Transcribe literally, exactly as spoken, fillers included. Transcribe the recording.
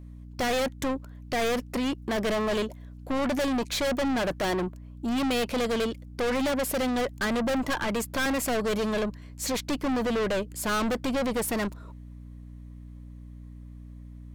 tyre to, tier three നഗരങ്ങളിൽ കൂടുതൽ നിക്ഷേപം നടത്താനും ഈ മേഖലകളിൽ തൊഴിലവസരങ്ങൾ അനുബന്ധ അടിസ്ഥാന സൗകര്യങ്ങളും സൃഷ്ടിക്കുന്നതിലൂടെ സാമ്പത്തിക വികസനം